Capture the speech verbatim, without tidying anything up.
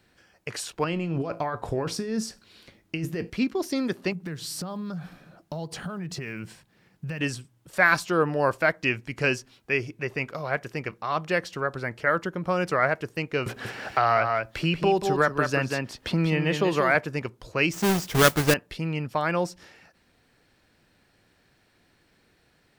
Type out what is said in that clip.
explaining what our course is, is that people seem to think there's some alternative that is faster and more effective because they they think, oh, I have to think of objects to represent character components, or I have to think of uh, people, people to represent, to represent pinion, pinion initials, initials, or I have to think of places to represent pinion finals.